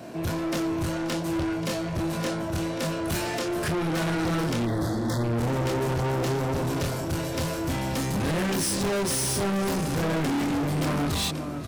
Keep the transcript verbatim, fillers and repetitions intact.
There's just so very much